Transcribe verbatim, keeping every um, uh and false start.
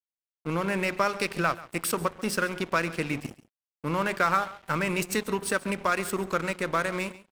उन्होंने नेपाल के खिलाफ एक सौ बत्तीस रन की पारी खेली थी। उन्होंने कहा, हमें निश्चित रूप से अपनी पारी शुरू करने के बारे में